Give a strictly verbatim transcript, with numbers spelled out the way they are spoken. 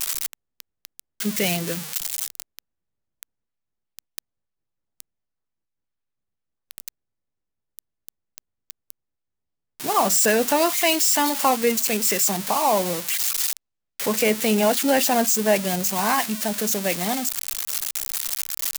Entendo. Nossa, eu tava pensando talvez conhecer São Paulo, porque tem ótimos restaurantes veganos lá, e tanto eu sou vegana.